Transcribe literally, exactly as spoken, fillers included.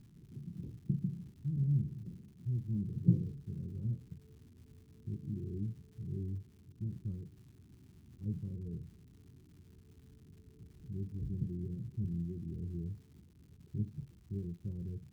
All right, here's one of the products that I got. This is a, not quite, I bought a, this is going to be a coming video here. This little product